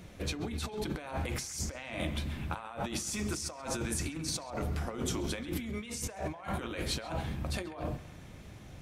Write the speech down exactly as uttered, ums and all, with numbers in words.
So we talked about Expand, uh, the synthesizer that's inside of Pro Tools. And if you missed that micro lecture, I'll tell you what,